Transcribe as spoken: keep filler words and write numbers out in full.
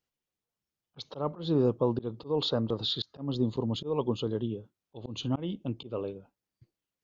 Estarà presidida pel director del Centre de Sistemes d'Informació de la Conselleria, o funcionari en qui delegue.